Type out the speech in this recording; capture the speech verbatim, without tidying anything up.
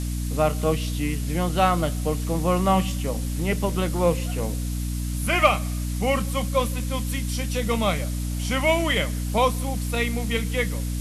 wartości związane z polską wolnością, z niepodległością. Wzywam twórców Konstytucji trzeciego maja. Przywołuję posłów Sejmu Wielkiego.